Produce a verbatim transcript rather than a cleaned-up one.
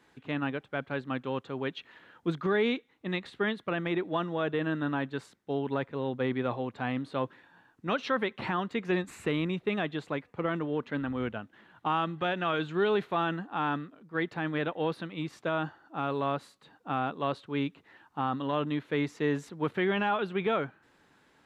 weekend, I got to baptize my daughter, which was great in experience, but I made it one word in, and then I just bawled like a little baby the whole time. So I'm not sure if it counted because I didn't say anything. I just like put her underwater, and then we were done. Um, but no, it was really fun. Um, great time. We had an awesome Easter uh, last uh, last week. Um, a lot of new faces. We're figuring out as we go.